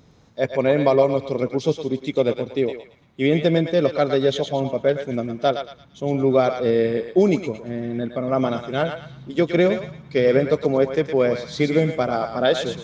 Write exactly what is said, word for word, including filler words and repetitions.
es poner en valor nuestros recursos turísticos deportivos. Y evidentemente los Cars de Yeso juegan un papel fundamental. Son un lugar eh, único en el panorama nacional y yo creo que eventos como este pues sirven para, para eso.